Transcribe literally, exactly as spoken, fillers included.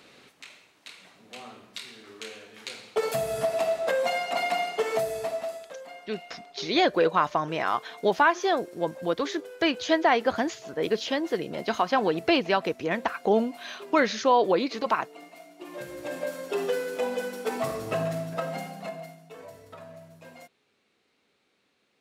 就职业规划方面啊，我发现我我都是被圈在一个很死的一个圈子里面，就好像我一辈子要给别人打工，或者是说我一直都把。